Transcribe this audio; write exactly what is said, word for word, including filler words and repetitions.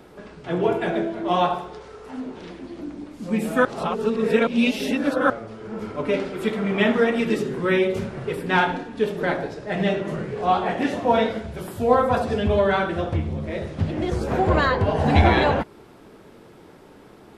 I want uh, we first okay. If you can remember any of this, great. If not, just practice. And then uh, at this point, the four of us are going to go around and help people. Okay. In this format.